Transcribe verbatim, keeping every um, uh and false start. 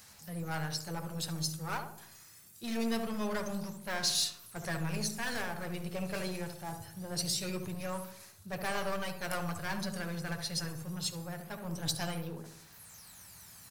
derivades de la pobresa menstrual i lluny de promoure conductes paternalistes, reivindiquem que la llibertat de decisió i opinió de cada dona i cada home trans a través de l'accés a la informació oberta, contrastada i lliure.